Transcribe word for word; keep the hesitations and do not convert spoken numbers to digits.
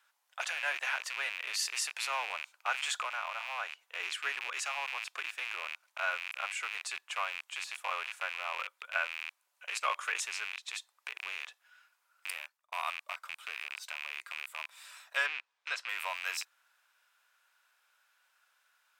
I don't know, they had to win. It's it's a bizarre one. I've just gone out on a high. It's really it's a hard one to put your finger on. Um, I'm struggling to try and justify or defend Rowett. Um, it's not a criticism, it's just a bit weird. Yeah, I, I completely understand where you're coming from. Um, let's move on. There's